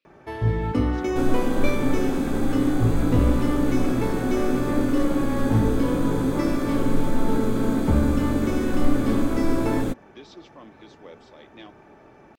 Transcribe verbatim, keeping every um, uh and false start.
This is from his website. Now,